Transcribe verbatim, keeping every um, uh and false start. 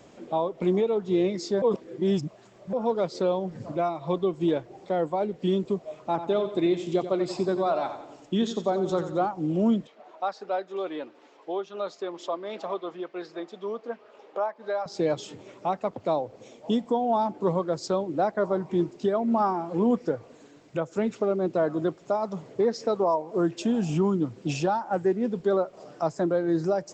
A primeira audiência e prorrogação da rodovia Carvalho Pinto até o trecho de Aparecida Guará. Isso vai nos ajudar muito a cidade de Lorena. Hoje nós temos somente a rodovia Presidente Dutra para que dê acesso à capital. E com a prorrogação da Carvalho Pinto, que é uma luta da Frente Parlamentar do deputado estadual Ortiz Júnior, já aderido pela Assembleia Legislativa,